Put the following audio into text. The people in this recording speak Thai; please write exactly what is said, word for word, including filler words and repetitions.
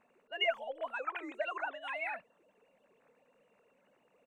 แล้วเนี่ยของกูขายกูไม่ดีเซ็ตแล้วกูทำยังไงอะ